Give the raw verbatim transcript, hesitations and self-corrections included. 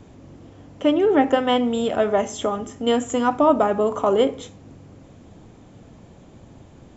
can you recommend me a restaurant near Singapore Bible College